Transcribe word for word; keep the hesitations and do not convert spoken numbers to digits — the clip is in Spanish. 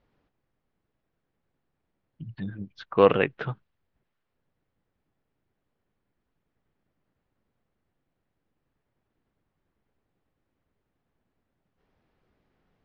Es correcto.